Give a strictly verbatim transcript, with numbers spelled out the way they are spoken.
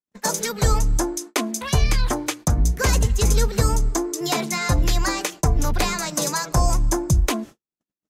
Люблю, гладить их люблю, нежно обнимать, ну прямо не могу.